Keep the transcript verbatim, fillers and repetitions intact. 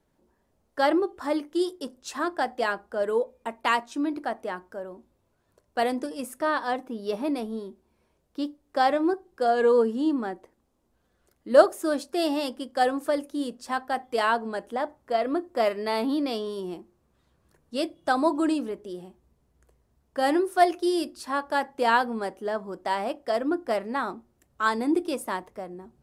कर्म फल की इच्छा का त्याग करो, अटैचमेंट का त्याग करो, परंतु इसका अर्थ यह नहीं कि कर्म करो ही मत। लोग सोचते हैं कि कर्मफल की इच्छा का त्याग मतलब कर्म करना ही नहीं है। ये तमोगुणी वृत्ति है। कर्मफल की इच्छा का त्याग मतलब होता है कर्म करना, आनंद के साथ करना।